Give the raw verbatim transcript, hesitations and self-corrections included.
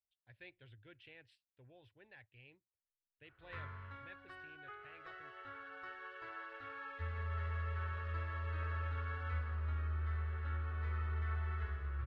I think there's a good chance the Wolves win that game. They play a Memphis team that's banged up and